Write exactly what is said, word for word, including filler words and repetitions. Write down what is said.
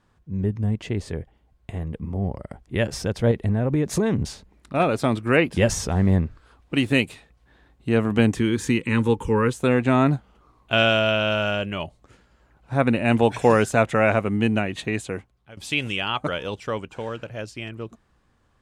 Midnight Chaser, and more. Yes, that's right, and that'll be at Slim's. Oh, that sounds great. Yes, I'm in. What do you think? You ever been to see Anvil Chorus there, John? Uh, no. I have an Anvil Chorus after I have a Midnight Chaser. I've seen the opera Il Trovatore that has the Anvil